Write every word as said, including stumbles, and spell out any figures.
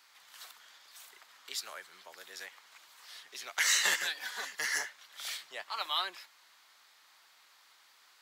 He's not even bothered, is he? He's not. Yeah. I don't mind.